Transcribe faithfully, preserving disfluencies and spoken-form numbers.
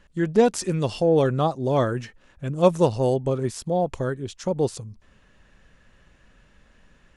Your debts in the whole are not large, and of the whole but a small part is troublesome.